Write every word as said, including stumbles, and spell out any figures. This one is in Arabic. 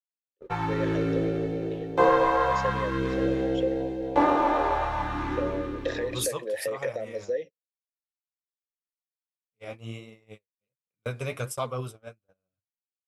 فمتخيل شكل بالضبط الحياة بصراحة كانت عاملة يعني إزاي؟ يعني الدنيا كانت صعبة أوي زمان.